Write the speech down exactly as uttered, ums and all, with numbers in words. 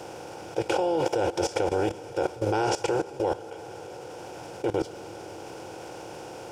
They called that discovery the master work. It was